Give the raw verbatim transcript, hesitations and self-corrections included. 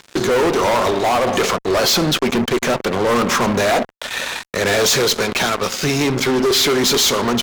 go, there are a lot of different lessons we can pick up and learn from that. And as has been kind of a theme through this series of sermons,